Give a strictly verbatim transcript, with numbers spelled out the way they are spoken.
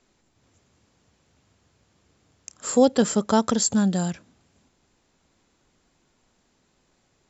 фото фк краснодар